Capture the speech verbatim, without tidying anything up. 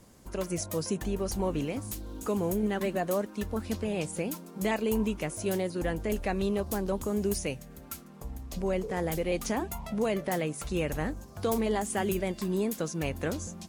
Otros dispositivos móviles, como un navegador tipo G P S, darle indicaciones durante el camino cuando conduce. Vuelta a la derecha, vuelta a la izquierda, tome la salida en quinientos metros,